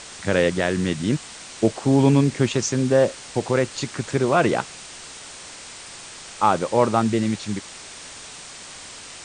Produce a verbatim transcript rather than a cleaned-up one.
Karaya gelmediğin, o kuğulunun köşesinde kokoreççi kıtırı var ya. Abi oradan benim için bir